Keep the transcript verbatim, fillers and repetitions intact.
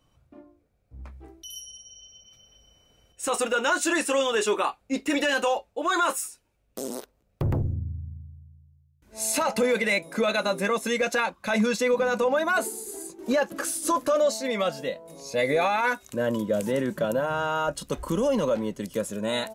さあ、それでは何種類揃うのでしょうか。行ってみたいなと思います。さあ、というわけで、クワガタゼロスリーガチャ、開封していこうかなと思います。いや、くそ楽しみ、マジで。じゃあ、いくよー。何が出るかなー。ちょっと黒いのが見えてる気がするね。